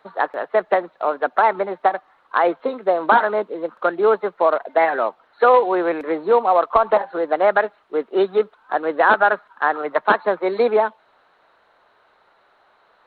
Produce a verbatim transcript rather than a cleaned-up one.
acceptance of the Prime Minister, I think the environment is conducive for dialogue. So we will resume our contacts with the neighbors, with Egypt and with the others and with the factions in Libya.